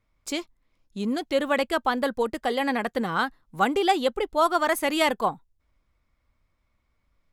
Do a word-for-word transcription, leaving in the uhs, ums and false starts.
ச்சே, இன்னும் தெருவடைக்க பந்தல் போட்டு கல்யாணம் நடத்தினா வண்டிலாம் எப்படி போக வர சரியா இருக்கும்?